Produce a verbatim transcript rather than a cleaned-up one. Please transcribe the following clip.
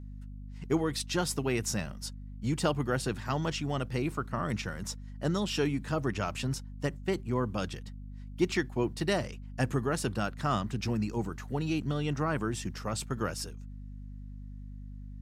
It works just the way it sounds. You tell Progressive how much you want to pay for car insurance, and they'll show you coverage options that fit your budget. Get your quote today at Progressive dot com to join the over twenty-eight million drivers who trust Progressive.